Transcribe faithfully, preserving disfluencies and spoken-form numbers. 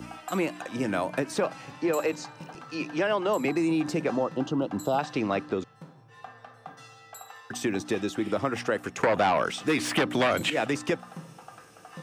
I mean, you know, and so, you know, it's, you don't know, maybe they need to take it more intermittent fasting like those students did this week, the hunger strike for twelve hours. They skipped lunch. Yeah, they skipped